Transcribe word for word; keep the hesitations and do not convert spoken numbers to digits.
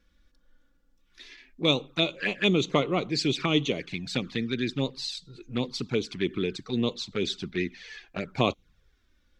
Well, uh, Emma's quite right. This was hijacking something that is not not supposed to be political, not supposed to be uh, part